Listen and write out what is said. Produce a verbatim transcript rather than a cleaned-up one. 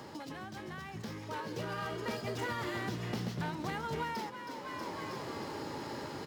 Another night while you're making time, I'm well aware.